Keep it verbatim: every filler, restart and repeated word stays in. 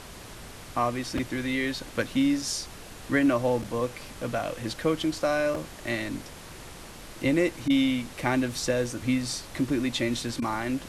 obviously, through the years, but he's written a whole book about his coaching style, and in it he kind of says that he's completely changed his mind